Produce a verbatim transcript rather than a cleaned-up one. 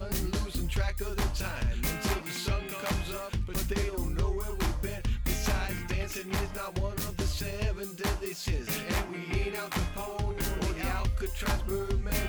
losing track of the time until the sun comes up, but they don't know where we've been. Besides, dancing is not one of the seven deadly sins, and we ain't Al Capone or the Alcatraz Birdman.